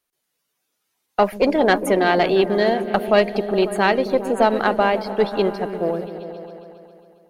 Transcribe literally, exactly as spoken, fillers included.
Auf internationaler Ebene erfolgt die polizeiliche Zusammenarbeit durch Interpol.